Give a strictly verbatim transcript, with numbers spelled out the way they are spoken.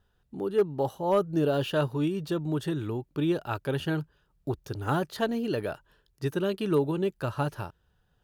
मुझे बहुत निराशा हुई जब मुझे लोकप्रिय आकर्षण उतना अच्छा नहीं लगा जितना कि लोगों ने कहा था।